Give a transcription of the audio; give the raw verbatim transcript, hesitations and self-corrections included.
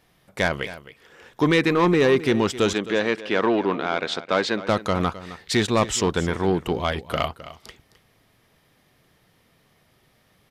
Kävi. Kun mietin omia ikimuistoisimpia hetkiä ruudun ääressä tai sen takana, siis lapsuuteni ruutuaikaa,